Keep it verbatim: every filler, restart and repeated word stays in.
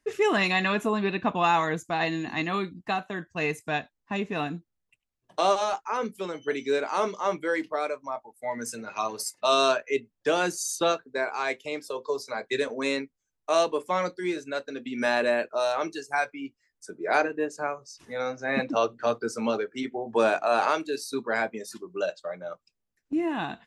you feeling? I know it's only been a couple hours, but I, I know you got third place, but how you feeling? Uh, I'm feeling pretty good. I'm I'm very proud of my performance in the house. Uh, it does suck that I came so close and I didn't win. Uh, but Final Three is nothing to be mad at. Uh, I'm just happy to be out of this house. You know what I'm saying? Talk talk to some other people, but uh, I'm just super happy and super blessed right now. Yeah.